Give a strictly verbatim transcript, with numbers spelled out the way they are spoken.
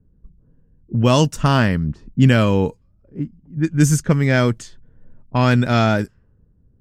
well-timed. You know, th- this is coming out on uh,